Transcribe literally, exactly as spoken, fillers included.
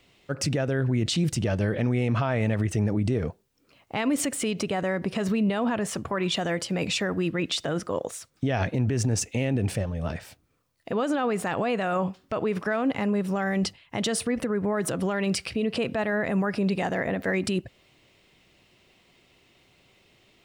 work together, we achieve together, and we aim high in everything that we do. And we succeed together because we know how to support each other to make sure we reach those goals. Yeah, in business and in family life. It wasn't always that way, though, but we've grown and we've learned and just reaped the rewards of learning to communicate better and working together in a very deep